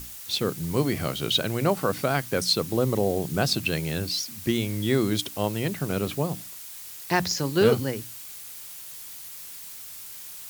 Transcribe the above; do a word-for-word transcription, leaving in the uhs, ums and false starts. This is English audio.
certain movie houses. And we know for a fact that subliminal messaging is being used on the internet as well. Absolutely. Yeah.